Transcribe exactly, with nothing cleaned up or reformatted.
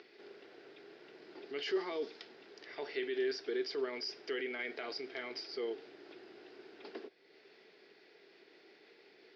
I'm not sure how how heavy it is, but it's around thirty-nine thousand pounds, so